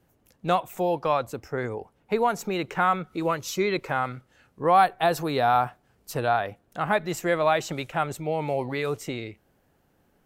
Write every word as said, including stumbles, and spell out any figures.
not for God's approval. He wants me to come. He wants you to come right as we are today. I hope this revelation becomes more and more real to you.